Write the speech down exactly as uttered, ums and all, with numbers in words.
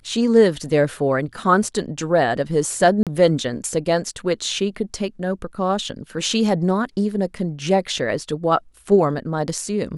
She lived, therefore, in constant dread of his sudden vengeance, against which she could take no precaution, for she had not even a conjecture as to what form it might assume.